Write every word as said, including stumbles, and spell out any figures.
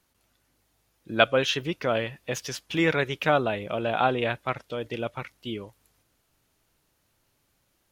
La bolŝevikoj estis pli radikalaj ol la aliaj partoj de la partio.